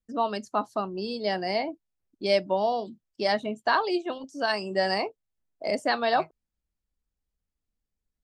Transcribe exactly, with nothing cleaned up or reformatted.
momentos com a família, né? E é bom que a gente tá ali juntos ainda, né? Essa é a melhor